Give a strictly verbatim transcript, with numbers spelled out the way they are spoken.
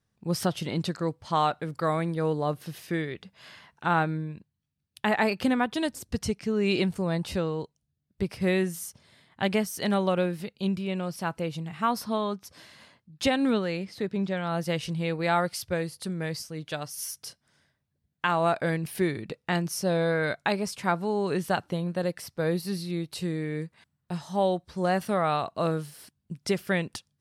was such an integral part of growing your love for food. Um, I, I can imagine it's particularly influential because I guess in a lot of Indian or South Asian households, generally, sweeping generalization here, we are exposed to mostly just our own food. And so I guess travel is that thing that exposes you to a whole plethora of different